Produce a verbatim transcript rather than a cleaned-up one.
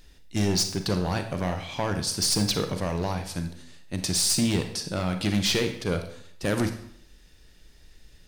is the delight of our heart. It's the center of our life, and, and to see it uh, giving shape to, to everything.